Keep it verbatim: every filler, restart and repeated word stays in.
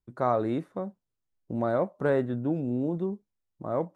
Khalifa, o maior prédio do mundo, maior